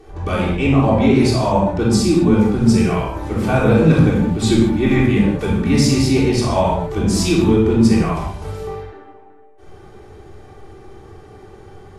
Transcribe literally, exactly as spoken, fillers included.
by m a b s a punt co punt z a. Vir verdere inligting besoek w w w punt b c c s a punt co punt z a.